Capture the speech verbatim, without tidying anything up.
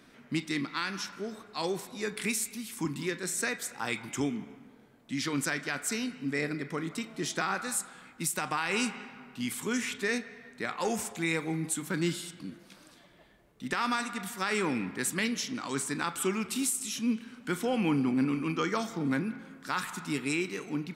mit dem Anspruch auf ihr christlich fundiertes Selbsteigentum. Die schon seit Jahrzehnten währende Politik des Staates ist dabei, die Früchte der Aufklärung zu vernichten. Die damalige Befreiung des Menschen aus den absolutistischen Bevormundungen und Unterjochungen brachte die Rede und die